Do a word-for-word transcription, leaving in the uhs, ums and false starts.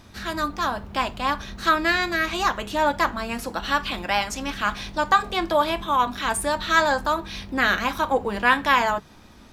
ค่ะน้องเก่าไก่แก้วคราวหน้านะถ้าอยากไปเที่ยวแล้วกลับมายังสุขภาพแข็งแรงใช่ไหมคะเราต้องเตรียมตัวให้พร้อมค่ะเสื้อผ้าเราต้องหนาให้ความอบอุ่นร่างกายเรา